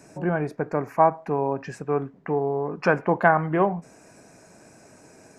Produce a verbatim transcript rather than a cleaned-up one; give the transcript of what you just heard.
Prima rispetto al fatto c'è stato il tuo, cioè il tuo cambio